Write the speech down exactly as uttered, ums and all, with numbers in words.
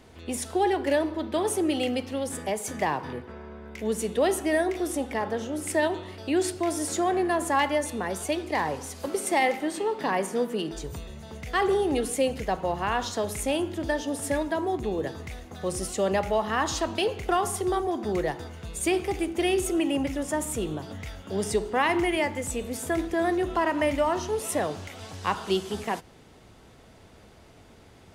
Escolha o grampo doze milímetros S W. Use dois grampos em cada junção e os posicione nas áreas mais centrais. Observe os locais no vídeo. Alinhe o centro da borracha ao centro da junção da moldura. Posicione a borracha bem próxima à moldura, cerca de três milímetros acima. Use o primer e adesivo instantâneo para melhor junção. Aplique em cada